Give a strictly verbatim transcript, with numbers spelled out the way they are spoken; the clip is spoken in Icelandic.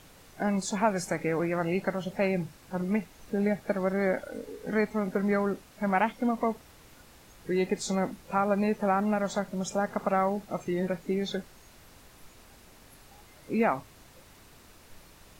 En svo hafðist ekki og ég var líka rosa fegin. Það er miklu léttar að vera rithöfundur um jól þegar maður er ekki með bók. Og ég get svona talað niður til annar og sagt að maður slaka bara á af því ég er ekki í þessu. Já.